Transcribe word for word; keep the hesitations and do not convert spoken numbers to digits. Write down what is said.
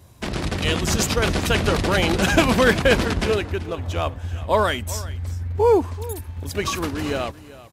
And let's just try to protect our brain. we're, we're doing a good enough job. All right. All right. Woo. Let's make sure we uh,